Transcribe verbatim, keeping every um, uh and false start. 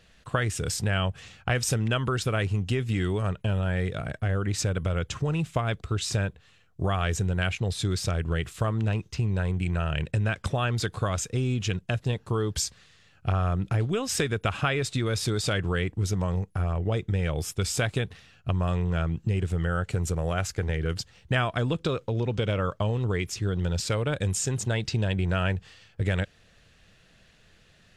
crisis. Now, I have some numbers that I can give you, on, and I, I already said about a twenty-five percent rise in the national suicide rate from nineteen ninety-nine, and that climbs across age and ethnic groups. Um, I will say that the highest U S suicide rate was among uh, white males, the second among um, Native Americans and Alaska Natives. Now, I looked a, a little bit at our own rates here in Minnesota, and since nineteen ninety-nine, again,